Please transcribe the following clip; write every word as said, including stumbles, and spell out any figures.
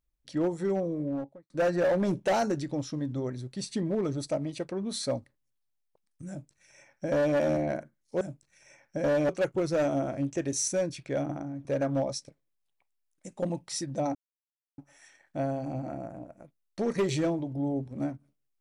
que houve uma quantidade aumentada de consumidores, o que estimula justamente a produção, né? É, é, outra coisa interessante que a matéria mostra é como que se dá ah, por região do globo, né?